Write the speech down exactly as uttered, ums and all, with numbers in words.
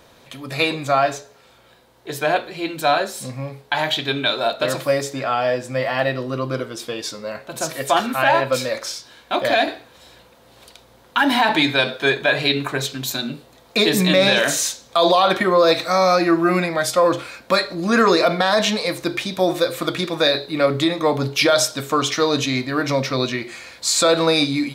with Hayden's eyes. Is that Hayden's eyes? Mm-hmm. I actually didn't know that. That's they replaced a... the eyes, and they added a little bit of his face in there. That's it's, a fun it's kind fact? of a mix. Okay. Yeah. I'm happy that the, that Hayden Christensen it is in there. A lot of people are like, oh, you're ruining my Star Wars. But literally, imagine if the people that, for the people that, you know, didn't grow up with just the first trilogy, the original trilogy, suddenly you